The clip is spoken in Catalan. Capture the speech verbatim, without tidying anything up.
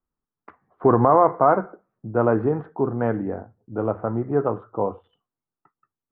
Formava part de la gens Cornèlia, de la família dels Cos.